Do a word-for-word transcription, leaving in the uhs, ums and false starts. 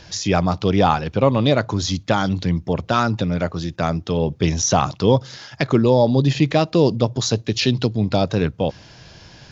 sia amatoriale, però non era così tanto importante, non era così tanto pensato. Ecco, l'ho modificato dopo settecento puntate del podcast.